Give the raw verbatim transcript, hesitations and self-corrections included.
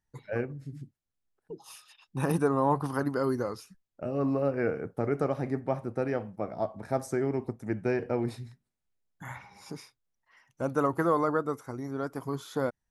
فاهم. ده ايه ده موقف غريب قوي ده اصلا. اه والله اضطريت اروح اجيب واحده تانية ب- بخمسة يورو، كنت متضايق قوي. ده انت لو كده والله بجد هتخليني دلوقتي اخش